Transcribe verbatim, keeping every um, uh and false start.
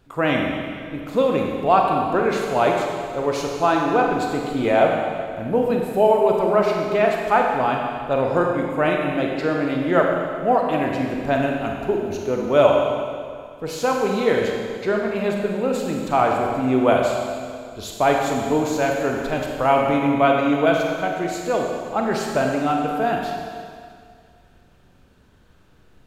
Crane, including blocking British flights that were supplying weapons to Kiev and moving forward with a Russian gas pipeline that will hurt Ukraine and make Germany and Europe more energy dependent on Putin's goodwill. For several years, Germany has been loosening ties with the U S. Despite some boosts after intense browbeating by the U S, the country is still underspending on defense.